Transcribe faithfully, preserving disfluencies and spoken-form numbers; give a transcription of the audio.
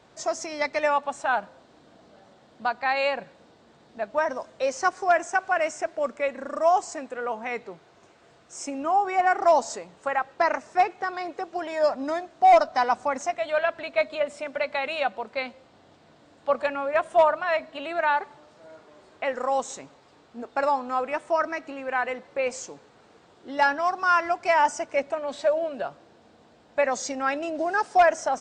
Eso así, ¿ya qué le va a pasar? Va a caer, ¿de acuerdo? Esa fuerza aparece porque hay roce entre los objetos. Si no hubiera roce, fuera perfectamente pulido, no importa la fuerza que yo le aplique aquí, él siempre caería. ¿Por qué? Porque no habría forma de equilibrar el roce. No, perdón, no habría forma de equilibrar el peso. La normal lo que hace es que esto no se hunda. Pero si no hay ninguna fuerza